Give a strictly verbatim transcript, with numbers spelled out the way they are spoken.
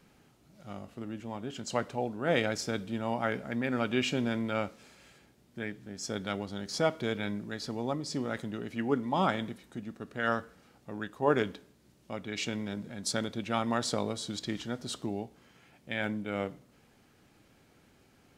uh, for the regional audition. So I told Ray, I said, you know, I, I made an audition and uh, they, they said I wasn't accepted. And Ray said, well, let me see what I can do. If you wouldn't mind, if you, could you prepare a recorded audition and, and send it to John Marcellus, who's teaching at the school. And uh,